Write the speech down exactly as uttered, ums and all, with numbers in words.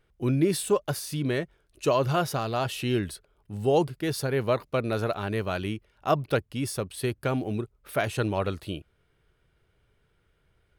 انیس سو اسی میں چودہ سالہ شیلڈز ووگ کے سرورق پر نظر آنے والی اب تک کی سب سے کم عمر فیشن ماڈل تھیں۔